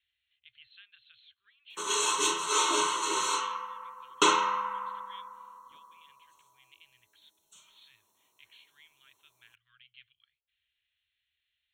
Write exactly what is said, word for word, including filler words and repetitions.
If you send us a screenshot of Instagram, you'll be entered to win in an exclusive Extreme Life of Matt Hardy giveaway.